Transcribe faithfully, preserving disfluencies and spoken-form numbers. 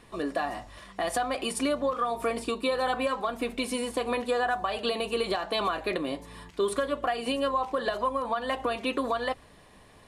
मिलता है। ऐसा मैं इसलिए बोल रहा हूँ फ्रेंड्स क्योंकि अगर अभी आप वन फिफ्टी सीसी सेगमेंट की अगर आप बाइक लेने के लिए जाते हैं मार्केट में तो उसका जो प्राइसिंग है वो आपको लगभग में one lakh twenty two one lakh